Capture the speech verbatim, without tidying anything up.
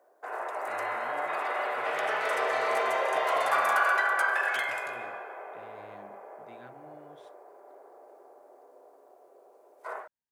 Eh, digamos,